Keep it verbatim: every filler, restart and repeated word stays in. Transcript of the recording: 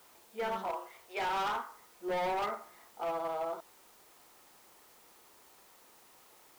呀好呀罗呃